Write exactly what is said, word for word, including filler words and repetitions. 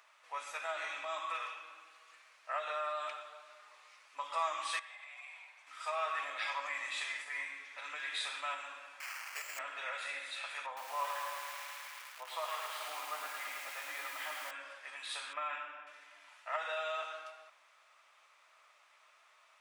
والثناء الماطر على مقام سيدي خادم الحرمين الشريفين الملك سلمان بن عبد العزيز حفظه الله، وصاحب السمو الملكي الأمير محمد بن سلمان على